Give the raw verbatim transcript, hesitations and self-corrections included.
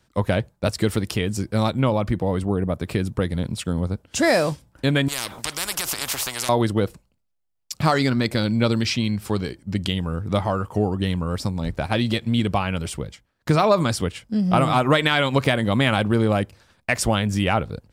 Okay, that's good for the kids. I know a lot of people are always worried about the kids breaking it and screwing with it. True. And then, yeah, but then it gets interesting as always with how are you going to make another machine for the, the gamer, the hardcore gamer or something like that? How do you get me to buy another Switch? Because I love my Switch. Mm-hmm. I don't I, right now I don't look at it and go, man, I'd really like X, Y, and Z out of it.